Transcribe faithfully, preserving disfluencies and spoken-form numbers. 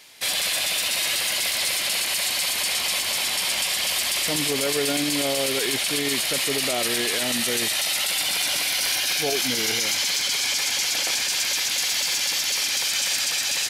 Comes with everything uh, that you see except for the battery and the voltmeter here.